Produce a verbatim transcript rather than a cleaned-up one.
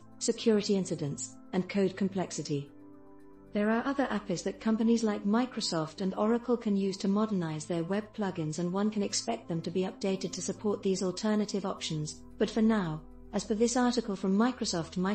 security incidents, and code complexity. There are other A P Is that companies like Microsoft and Oracle can use to modernize their web plugins, and one can expect them to be updated to support these alternative options, but for now, as per this article from Microsoft,